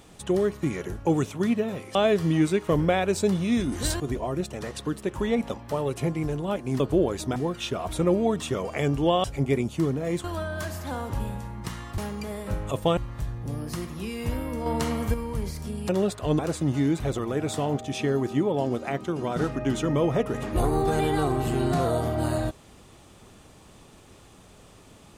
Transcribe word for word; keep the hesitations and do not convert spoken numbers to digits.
Historic theater over three days. Live music from Madison Hughes with the artists and experts that create them, while attending Enlightening the Voice workshops, an award show, and live and getting Q and A's. A fun panelist on Madison Hughes has her latest songs to share with you, along with actor, writer, producer Mo Hedrick. Nobody knows you love.